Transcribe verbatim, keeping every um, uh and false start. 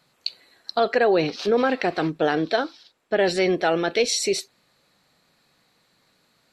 El creuer no marcat en planta presenta el mateix sistema de carreus.